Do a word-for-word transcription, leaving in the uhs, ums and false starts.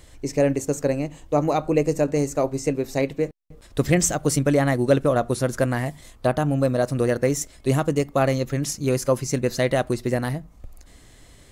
इसके बारे में डिस्कस करेंगे। तो हम आपको लेकर चलते हैं इसका ऑफिशियल वेबसाइट पे। तो फ्रेंड्स आपको सिंपली आना है गूगल पे और आपको सर्च करना है टाटा मुंबई मैराथन दो हज़ार तेईस। तो यहाँ पे देख पा रहे हैं फ्रेंड्स, ये इसका ऑफिशियल वेबसाइट है, आपको इस पे जाना है।